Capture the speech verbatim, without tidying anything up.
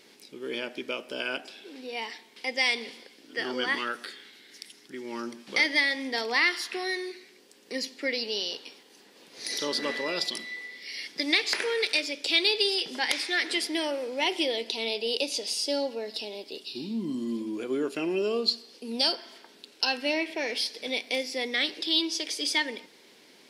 So very happy about that. Yeah. And then the moment la- mark. Pretty worn. But. And then the last one is pretty neat. Tell us about the last one. The next one is a Kennedy, but it's not just no regular Kennedy. It's a silver Kennedy. Ooh. Have we ever found one of those? Nope. Our very first. And it is a nineteen sixty-seven.